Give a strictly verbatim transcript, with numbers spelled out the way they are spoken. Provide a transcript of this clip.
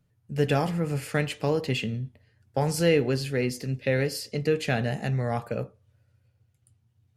The daughter of a French politician, Bonzai was raised in Paris, Indochina and Morocco.